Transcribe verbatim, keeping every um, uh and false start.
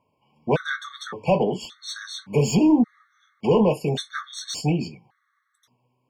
Pebbles, gazoo, Wilma thinks sneezing.